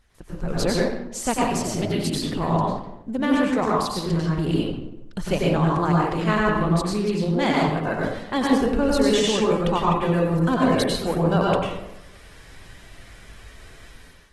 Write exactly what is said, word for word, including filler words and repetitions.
The proposer, seconds admitted to be called. The matter drops for the time being. A thing not likely to happen amongst reasonable men, however, as the proposer is sure to have talked it over with others before the vote.